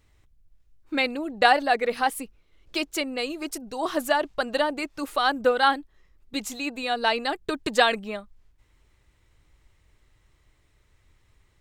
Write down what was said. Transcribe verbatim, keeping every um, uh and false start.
ਮੈਨੂੰ ਡਰ ਲੱਗ ਰਿਹਾ ਸੀ ਕੀ ਚੇਨੱਈ ਵਿੱਚ ਦੋ ਹਜ਼ਾਰ ਪੰਦਰਾਂ ਦੇ ਤੂਫਾਨ ਦੌਰਾਨ ਬਿਜਲੀ ਦੀਆਂ ਲਾਈਨਾਂ ਟੁੱਟ ਜਾਣਗੀਆਂ।